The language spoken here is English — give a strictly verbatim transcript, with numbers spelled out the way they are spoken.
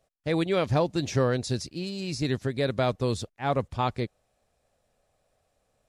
Hey, when you have health insurance, it's easy to forget about those out-of-pocket